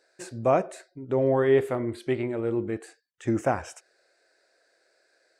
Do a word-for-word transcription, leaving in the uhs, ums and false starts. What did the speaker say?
but don't worry if I'm speaking a little bit too fast.